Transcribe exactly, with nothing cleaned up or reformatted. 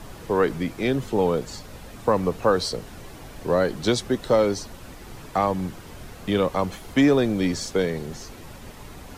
separate the influence from the person, right? Just because I'm, you know, I'm feeling these things